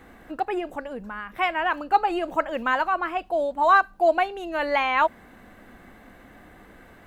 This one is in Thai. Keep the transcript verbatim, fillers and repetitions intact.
มึงก็ไปยืมคนอื่นมาแค่นั้นแหละมึงก็ไปยืมคนอื่นมาแล้วก็มาให้กูเพราะว่ากูไม่มีเงินแล้ว